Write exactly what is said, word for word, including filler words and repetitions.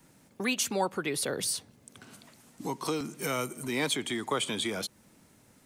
reach more producers? Well, clearly, uh, the answer to your question is yes.